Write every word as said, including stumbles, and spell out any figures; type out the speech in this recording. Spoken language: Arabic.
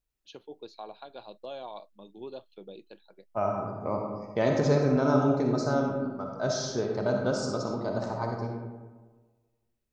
مش هفوكس على حاجة هتضيع مجهودك في بقية الحاجات. فاهمك اه. يعني انت شايف ان انا ممكن مثلا ما ابقاش كبات بس، مثلا ممكن ادخل حاجه تاني.